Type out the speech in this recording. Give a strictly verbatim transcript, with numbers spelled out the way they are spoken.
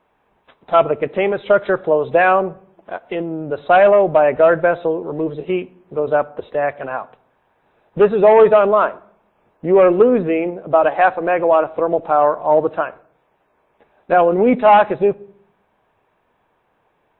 Top of the containment structure flows down in the silo by a guard vessel, removes the heat, goes up the stack and out. This is always online. You are losing about a half a megawatt of thermal power all the time. Now, when we talk as new